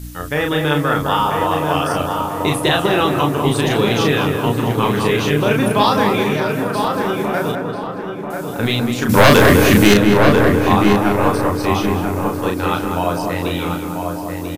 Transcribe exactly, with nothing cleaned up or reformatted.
or family member, and blah, blah, blah, blah. It's definitely an uncomfortable situation, an uncomfortable conversation, but if it's bothering you, if it's bothering you, I mean, it's your brother, you should be a brother, you should be have an honest conversation, hopefully not cause any